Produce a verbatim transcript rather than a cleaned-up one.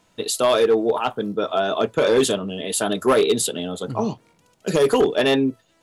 it started or what happened, but uh, I put Ozone on it and it sounded great instantly, and I was like, oh, okay, cool. And then